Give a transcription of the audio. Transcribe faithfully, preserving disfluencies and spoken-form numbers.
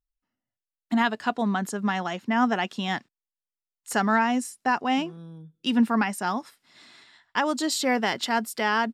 And I have a couple months of my life now that I can't summarize that way, mm. even for myself. I will just share that Chad's dad